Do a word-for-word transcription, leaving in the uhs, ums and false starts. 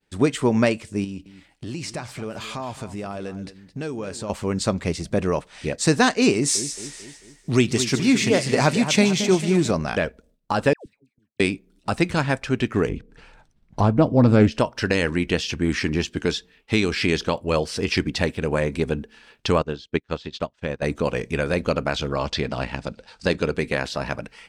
which will make the least affluent half of the island no worse off, or in some cases better off. Yep. So that is redistribution, isn't it? Have you changed your views on that? No, I don't. I think I have to a degree. I'm not one of those doctrinaire redistribution just because he or she has got wealth, it should be taken away and given to others because it's not fair. They've got it. You know, they've got a Maserati and I haven't. They've got a big house, I haven't.